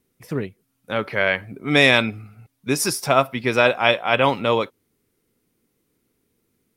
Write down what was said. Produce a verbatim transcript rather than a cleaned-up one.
Three. Okay, man, this is tough because I, I, I don't know what